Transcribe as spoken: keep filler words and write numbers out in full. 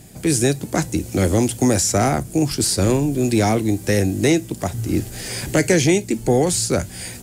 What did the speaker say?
presidente do partido. Nós vamos começar a construção de um diálogo interno dentro do partido, para que a gente possa